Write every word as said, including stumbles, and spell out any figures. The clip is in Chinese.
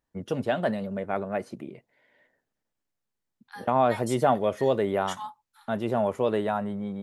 你挣钱肯定就没法跟外企比。然后还就像我说的一样，啊，就像我说的一样，你你